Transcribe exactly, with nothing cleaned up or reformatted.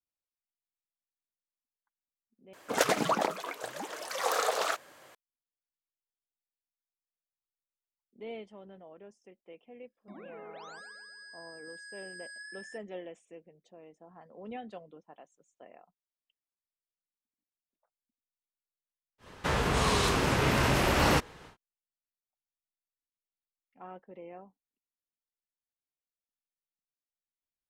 네. 네. 저는 어렸을 때 캘리포니아 어 로셀레 로스앤젤레스 근처에서 한 오 년 정도 살았었어요. 아 그래요?